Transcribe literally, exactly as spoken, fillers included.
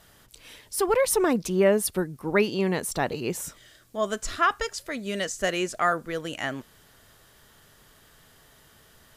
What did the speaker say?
So what are some ideas for great unit studies? Well, the topics for unit studies are really endless.